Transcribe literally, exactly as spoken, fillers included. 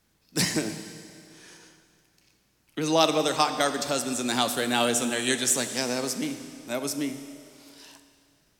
There's a lot of other hot garbage husbands in the house right now, isn't there? You're just like, yeah, that was me. That was me.